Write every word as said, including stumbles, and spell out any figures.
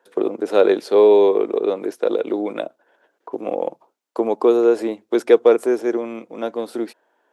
por dónde sale el sol o dónde está la luna, como, como cosas así, pues que aparte de ser un, una construcción